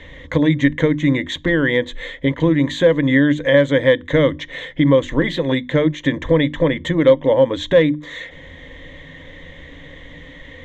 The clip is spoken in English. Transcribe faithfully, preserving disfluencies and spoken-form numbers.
collegiate coaching experience, including seven years as a head coach. He most recently coached in twenty twenty-two at Oklahoma State